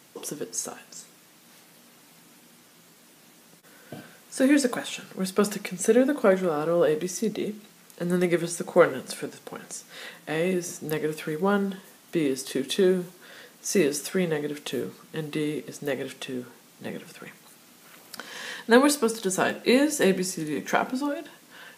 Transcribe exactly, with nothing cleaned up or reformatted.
of its sides. So here's a question. We're supposed to consider the quadrilateral A B C D, and then they give us the coordinates for the points. A is negative three, one, B is two, two, C is three, negative two, and D is negative two, negative three. And then we're supposed to decide, is A B C D a trapezoid,